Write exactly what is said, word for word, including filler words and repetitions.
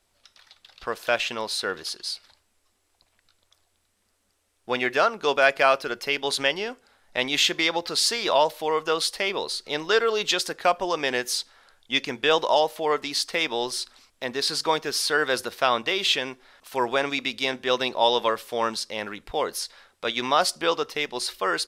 professional services. When you're done, go back out to the tables menu, and you should be able to see all four of those tables. In literally just a couple of minutes, you can build all four of these tables, and this is going to serve as the foundation for when we begin building all of our forms and reports. But you must build the tables first